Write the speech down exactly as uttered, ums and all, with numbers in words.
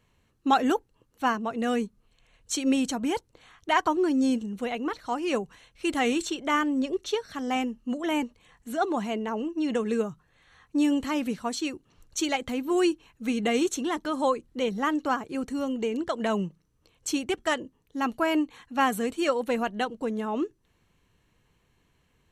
mọi lúc và mọi nơi. Chị My cho biết đã có người nhìn với ánh mắt khó hiểu khi thấy chị đan những chiếc khăn len, mũ len giữa mùa hè nóng như đầu lửa. Nhưng thay vì khó chịu, chị lại thấy vui vì đấy chính là cơ hội để lan tỏa yêu thương đến cộng đồng. Chị tiếp cận, làm quen và giới thiệu về hoạt động của nhóm.